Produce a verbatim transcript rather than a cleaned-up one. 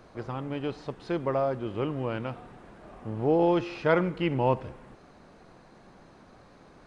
पाकिस्तान में जो सबसे बड़ा जो जुल्म हुआ है ना, वो शर्म की मौत है।